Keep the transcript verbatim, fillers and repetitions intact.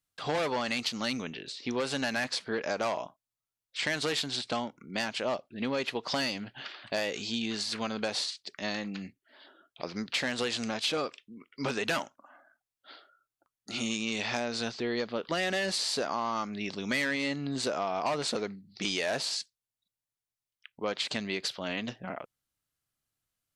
horrible in ancient languages. He wasn't an expert at all. Translations just don't match up. The New Age will claim that he's one of the best and the translations match up, but they don't. He has a theory of Atlantis, um, the Lumerians, uh, all this other B S, which can be explained.